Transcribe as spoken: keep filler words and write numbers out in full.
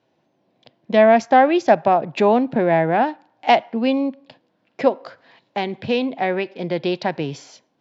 There are stories about Joan Pereira, Edwin Koek, and Paine Eric in the database.